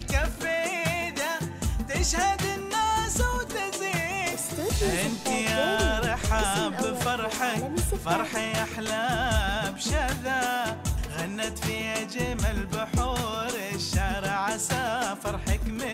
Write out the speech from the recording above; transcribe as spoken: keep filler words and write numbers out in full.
كفيدة تشهد الناس وتزيد. انت يا رحاب بفرحك فرحي احلى بشذا، غنت في اجمل بحور الشارع عسى فرحك من